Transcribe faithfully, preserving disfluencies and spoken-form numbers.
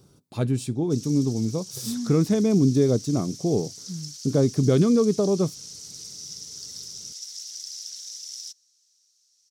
봐주시고 왼쪽 눈도 보면서 음. 그런 셈의 문제 같지는 않고 음. 그러니까 그 면역력이 떨어졌